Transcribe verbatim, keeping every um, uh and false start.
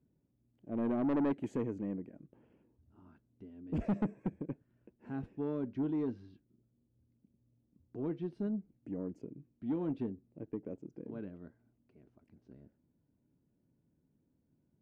And I, I'm going to make you say his name again. Oh, damn it. Half-boy Julius Borgesson? Bjornsson. Bjornsson. I think that's his name. Whatever. Can't fucking say it.